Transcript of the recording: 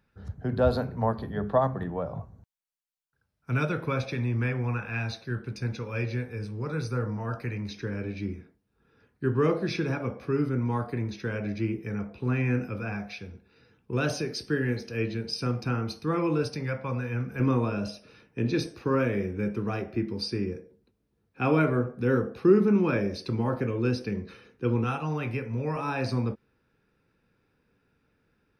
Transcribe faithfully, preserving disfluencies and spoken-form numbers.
who doesn't market your property well. Another question you may want to ask your potential agent is, what is their marketing strategy? Your broker should have a proven marketing strategy and a plan of action. Less experienced agents sometimes throw a listing up on the M L S and just pray that the right people see it. However, there are proven ways to market a listing that will not only get more eyes on the